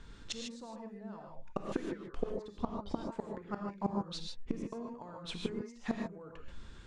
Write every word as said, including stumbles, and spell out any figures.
Jim saw him now, a figure poised upon a platform behind the arms, his own arms raised heavenward.